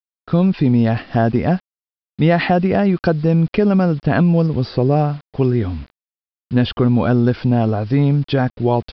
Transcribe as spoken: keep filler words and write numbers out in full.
كن في مياه هادئة. مياه هادئة يقدم كلمة التأمل والصلاة كل يوم. نشكر مؤلفنا العظيم جاك والت